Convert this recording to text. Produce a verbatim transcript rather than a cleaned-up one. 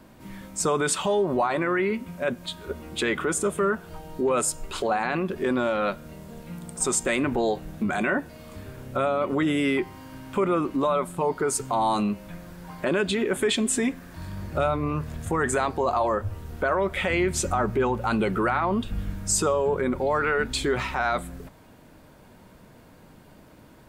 So this whole winery at J. Christopher was planned in a sustainable manner. Uh, we put a lot of focus on energy efficiency. Um, for example, our barrel caves are built underground. So in order to have